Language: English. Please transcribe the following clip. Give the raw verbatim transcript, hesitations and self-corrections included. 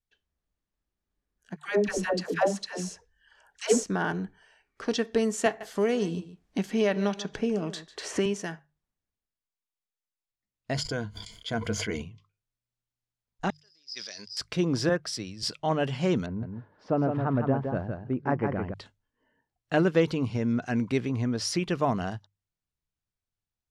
Agrippa said to Festus, "This man could have been set free if he had not appealed to Caesar." Esther chapter three. After these events, King Xerxes honoured Haman, son of Hammedatha the Agagite, elevating him and giving him a seat of honour